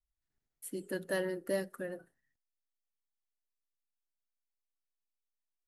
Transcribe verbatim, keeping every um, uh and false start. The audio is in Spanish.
Sí, totalmente de acuerdo.